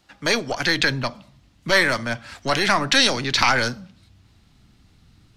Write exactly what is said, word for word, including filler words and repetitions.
没我这真整。为什么呀？我这上面真有一茶人。